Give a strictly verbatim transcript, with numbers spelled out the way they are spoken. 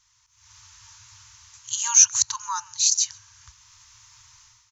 ежик в туманности.